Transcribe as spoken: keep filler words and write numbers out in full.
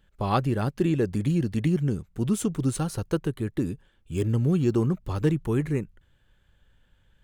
பாதி ராத்திரியில திடீர் திடீர்னு புதுசு புதுசா சத்தத்த கேட்டு என்னமோ ஏதோன்னு பதறி போயிடுறேன்.